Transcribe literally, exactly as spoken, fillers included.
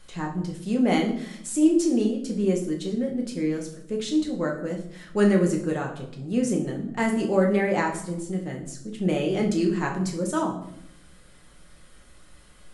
It happened to few men seemed to me to be as legitimate materials for fiction to work with when there was a good object in using them as the ordinary accidents and events which may and do happen to us all.